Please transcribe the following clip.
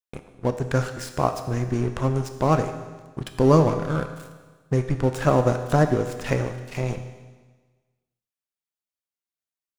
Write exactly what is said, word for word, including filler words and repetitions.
what the dusky spots may be upon this body, which below on earth make people tell that fabulous tale of Cain.